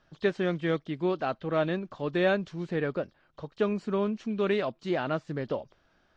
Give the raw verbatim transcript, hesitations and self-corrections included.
국제소형조약기구 나토라는 거대한 두 세력은 걱정스러운 충돌이 없지 않았음에도